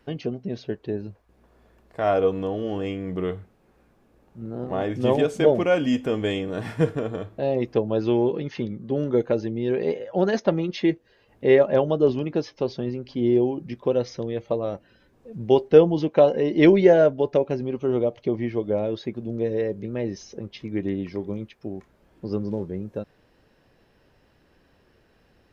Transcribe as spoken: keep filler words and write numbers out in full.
Eu não tenho certeza. Cara, eu não lembro. Não, Mas devia não, ser bom, por ali também, né? é, então, mas o, enfim, Dunga, Casemiro, é, honestamente, é, é uma das únicas situações em que eu, de coração, ia falar, botamos o, Ca- eu ia botar o Casemiro pra jogar porque eu vi jogar, eu sei que o Dunga é bem mais antigo, ele jogou em, tipo, nos anos noventa.